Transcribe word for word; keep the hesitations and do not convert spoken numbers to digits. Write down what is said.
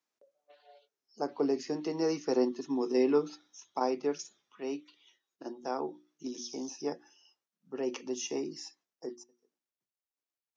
La colección tiene diferentes modelos: Spiders, Break, Landau, Diligencia, Break the Chase, etcétera.